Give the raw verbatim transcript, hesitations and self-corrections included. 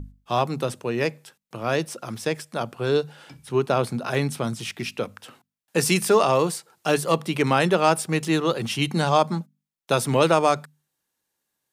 haben das Projekt bereits am sechsten April zweitausendeinundzwanzig gestoppt. Es sieht so aus, als ob die Gemeinderatsmitglieder entschieden haben, dass Moldawag